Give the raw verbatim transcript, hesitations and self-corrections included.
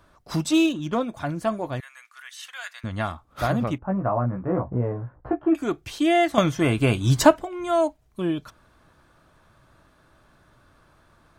굳이 이런 관상과 관련된 글을 실어야 되느냐라는 비판이 나왔는데요. 예. 특히 그 피해 선수에게 이 차 폭력을